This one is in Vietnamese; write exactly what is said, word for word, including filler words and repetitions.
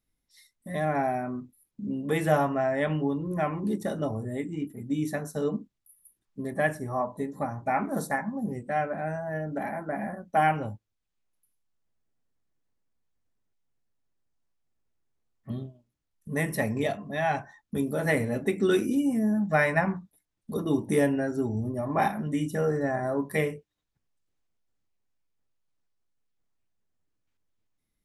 Thế là ừ, bây giờ mà em muốn ngắm cái chợ nổi đấy thì phải đi sáng sớm, người ta chỉ họp đến khoảng tám giờ sáng là người ta đã đã đã tan rồi. Ừ. Nên trải nghiệm, thế là mình có thể là tích lũy ờ, vài năm, có đủ tiền là rủ nhóm bạn đi chơi là ok.